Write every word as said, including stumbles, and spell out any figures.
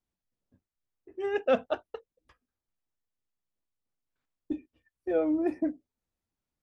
Dios mío.